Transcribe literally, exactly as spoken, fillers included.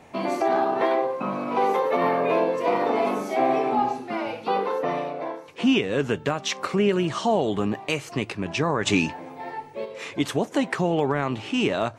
Here, the Dutch clearly hold an ethnic majority. It's what they call around here